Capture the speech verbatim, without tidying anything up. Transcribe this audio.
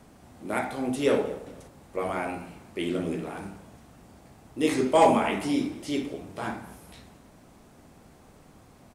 นักท่องเที่ยวประมาณปีละหมื่นล้านนี่คือเป้าหมายที่ที่ผมตั้ง